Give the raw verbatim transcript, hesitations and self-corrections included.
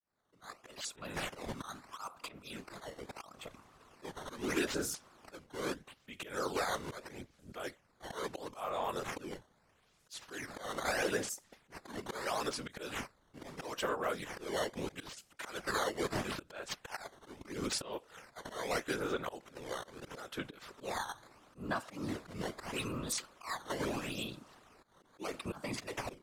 This is a good beginner round, nothing like horrible about it, honestly. It's pretty fun. I at least I'm going honestly because whichever route you feel like, we'll just kind of figure out what is the best path for you. So I kind of like this as an opening round. It's not too difficult. Yeah, nothing like things are really like nothing's gonna take